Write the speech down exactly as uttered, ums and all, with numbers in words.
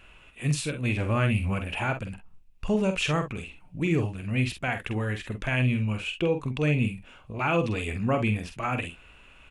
Instantly divining what had happened, pulled up sharply, wheeled and raced back to where his companion was still complaining loudly and rubbing his body.